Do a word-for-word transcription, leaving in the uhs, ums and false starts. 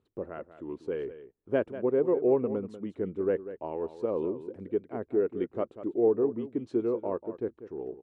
Perhaps you will say that whatever ornaments we can direct ourselves and get accurately cut to order we consider architectural.